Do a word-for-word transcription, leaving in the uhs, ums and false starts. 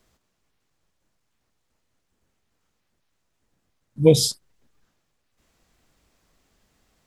بص